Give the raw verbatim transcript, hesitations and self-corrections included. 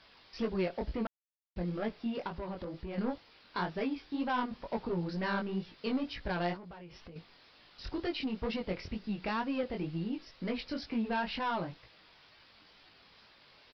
Slibuje optimální mletí a bohatou pěnu a zajistí vám v okruhu známých image pravého baristy. Skutečný požitek z pití kávy je tedy víc, než co skrývá šálek.